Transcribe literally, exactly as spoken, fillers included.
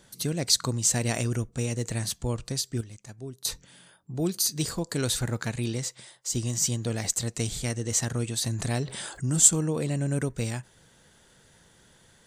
La excomisaria europea de transportes Violeta Bulc. Bulc dijo que los ferrocarriles siguen siendo la estrategia de desarrollo central no solo en la Unión Europea,